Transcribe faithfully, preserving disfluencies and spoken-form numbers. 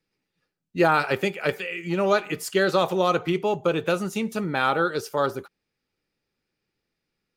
Yeah, I think I think you know what? It scares off a lot of people, but it doesn't seem to matter as far as the